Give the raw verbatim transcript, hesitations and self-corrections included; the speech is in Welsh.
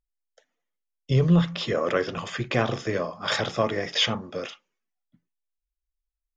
I ymlacio roedd yn hoffi garddio a cherddoriaeth siambr.